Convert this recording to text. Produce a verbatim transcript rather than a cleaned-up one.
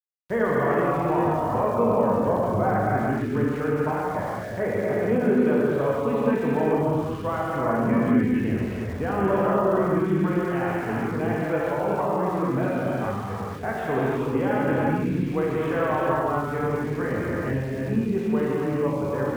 Hey everybody, welcome or welcome back to the New Spring Church Podcast. Hey, at the end of this episode, please take a moment to subscribe to our YouTube channel. Download our free New Spring app and you can access all of our recent message content. Actually, the app is the easiest way to share all of our content with your friends, and it's the easiest way to keep up with everything